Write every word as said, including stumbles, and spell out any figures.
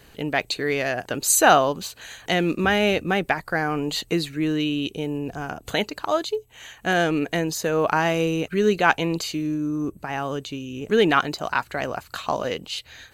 in bacteria themselves. And my my background is really in uh, plant ecology. Um, and so I really got into biology really not until after I left college.